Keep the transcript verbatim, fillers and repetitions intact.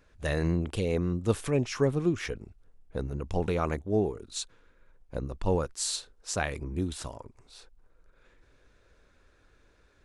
Then came the French Revolution and the Napoleonic Wars, and the poets sang new songs.